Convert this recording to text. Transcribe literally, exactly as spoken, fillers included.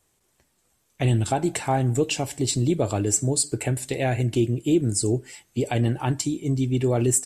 Einen radikalen wirtschaftlichen Liberalismus bekämpfte er hingegen ebenso wie einen anti-individualistischen.